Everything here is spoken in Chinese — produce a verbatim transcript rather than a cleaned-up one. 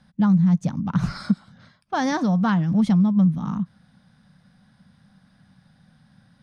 让他讲吧，不然要怎么办？我想不到办法啊。